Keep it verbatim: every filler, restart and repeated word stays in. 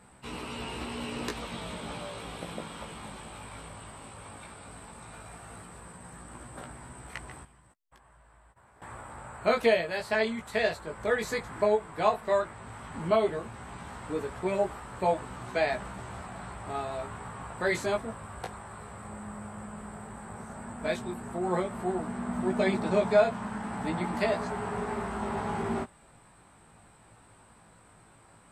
Okay, that's how you test a thirty-six volt golf cart motor with a twelve volt battery. Uh, very simple. Basically four, hook, four, four things to hook up, then you can test.